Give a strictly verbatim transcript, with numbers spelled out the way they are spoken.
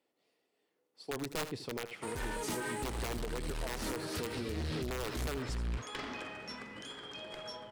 So Lord, we thank you so much for what you've done, but what you're also still doing. Lord, please